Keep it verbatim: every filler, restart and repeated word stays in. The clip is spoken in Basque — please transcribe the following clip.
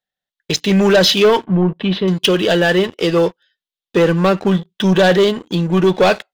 estimulazio multisentsorialaren edo permakulturaren ingurukoak